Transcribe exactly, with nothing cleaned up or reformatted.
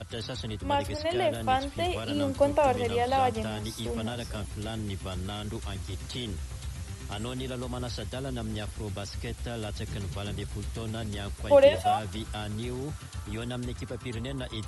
Más un elefante y un contador sería la ballena azul. Por eso